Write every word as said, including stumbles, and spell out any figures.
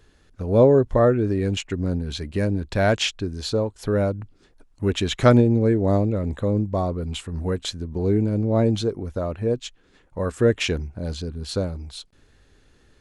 The lower part of the instrument is again attached to the silk thread, which is cunningly wound on coned bobbins from which the balloon unwinds it without hitch or friction as it ascends.